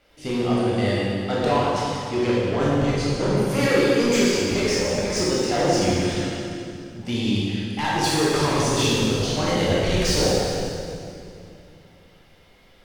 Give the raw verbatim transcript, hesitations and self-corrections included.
Thing other than a dot. You'll get one pixel, one very interesting pixel, a pixel that tells you the atmospheric composition of the planet, a pixel